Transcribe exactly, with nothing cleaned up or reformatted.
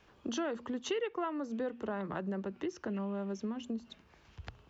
джой включи рекламу сберпрайм одна подписка новая возможность